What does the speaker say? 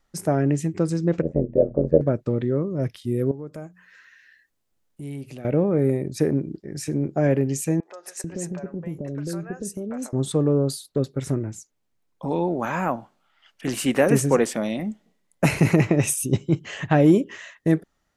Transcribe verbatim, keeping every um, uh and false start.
Estaba en ese entonces, me presenté al conservatorio aquí de Bogotá y claro, eh, se- se- a ver, en ese entonces se Entonces se presentaron veinte presentaron veinte personas y personas. pasamos solo dos, dos personas. Oh, wow. Felicidades por Entonces, eso, ¿eh? sí, ahí